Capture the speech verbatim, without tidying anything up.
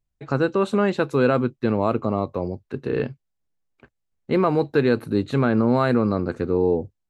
風通しのいいシャツを選ぶっていうのはあるかなとは思ってて、今持ってるやつでいちまいノンアイロンなんだけど、